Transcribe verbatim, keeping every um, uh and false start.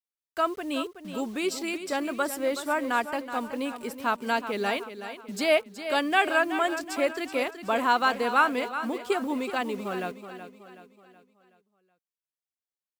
Company Gubbi Shri Channabasaveshwar नाटक कंपनीक स्थापना कयलनि जे कन्नड़ रंगमंच क्षेत्र के बढ़ावा देबा में मुख्य भूमिका निभौलक।